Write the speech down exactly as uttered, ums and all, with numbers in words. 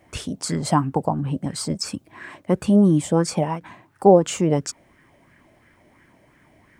体制上不公平的事情。就听你说起来，过去的